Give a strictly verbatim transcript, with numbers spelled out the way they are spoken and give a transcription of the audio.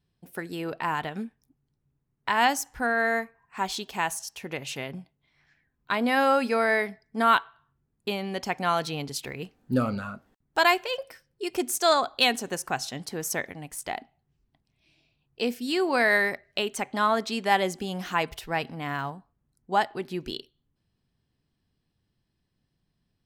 for you, Adam. As per HashiCast tradition, I know you're not in the technology industry. No, I'm not. But I think you could still answer this question to a certain extent. If you were a technology that is being hyped right now, what would you be?